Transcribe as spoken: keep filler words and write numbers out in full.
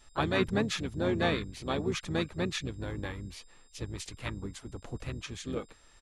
I made mention of no names, and I wish to make mention of no names, said Mister Kenwigs with a portentous look.